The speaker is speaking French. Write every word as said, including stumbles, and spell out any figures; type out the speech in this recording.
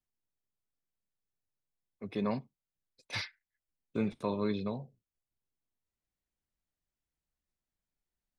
Ok, non. Donne pas original.